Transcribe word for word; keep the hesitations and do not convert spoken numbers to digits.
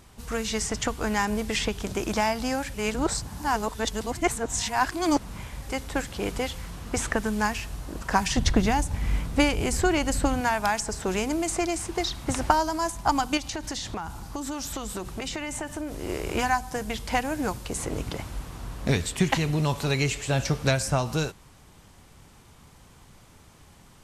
projesi çok önemli bir şekilde ilerliyor. de Türkiye'dir. Biz kadınlar karşı çıkacağız. Ve Suriye'de sorunlar varsa Suriye'nin meselesidir. Bizi bağlamaz ama bir çatışma, huzursuzluk, Beşar Esad'ın yarattığı bir terör yok kesinlikle. Evet, Türkiye bu noktada geçmişten çok ders aldı.